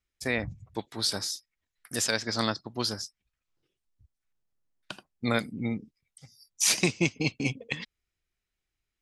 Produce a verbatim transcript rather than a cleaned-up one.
Sí, pupusas. Ya sabes qué son las pupusas. No, mm, sí.